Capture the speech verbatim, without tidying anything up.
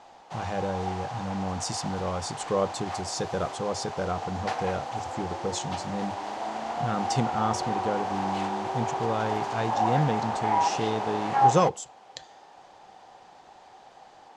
I had a, an online system that I subscribed to to set that up, so I set that up and helped out with a few of the questions. And then um, Tim asked me to go to the N triple A A G M meeting to share the results.